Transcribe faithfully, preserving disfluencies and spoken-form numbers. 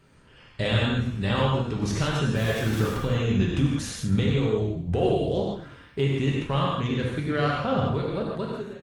And now that the Wisconsin Badgers are playing the Duke's Mayo Bowl, it did prompt me to figure out, huh, what, what, what